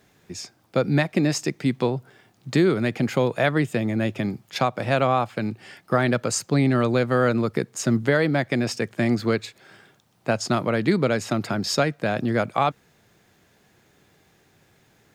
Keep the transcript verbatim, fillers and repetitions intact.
But mechanistic people do, and they control everything, and they can chop a head off and grind up a spleen or a liver and look at some very mechanistic things, which that's not what I do, but I sometimes cite that. And you got ob-